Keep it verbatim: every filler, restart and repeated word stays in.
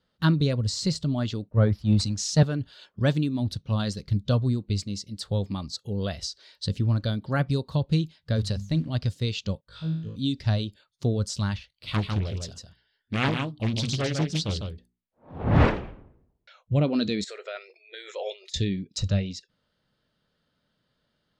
and be able to systemize your growth using seven revenue multipliers that can double your business in twelve months or less. So if you want to go and grab your copy, go to thinklikeafish.co.uk forward slash calculator. Now, on to today's episode. What I want to do is sort of um, move on to today's